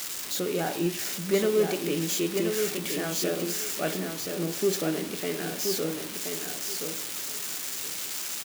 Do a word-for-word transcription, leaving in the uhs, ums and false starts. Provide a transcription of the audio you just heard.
So yeah, if Beno will take the initiative to defend ourselves, I don't know who's going to defend us. So